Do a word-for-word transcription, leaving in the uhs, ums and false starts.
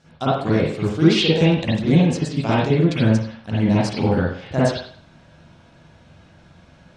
Upgrade for free shipping and three hundred sixty-five day returns on your next order. That's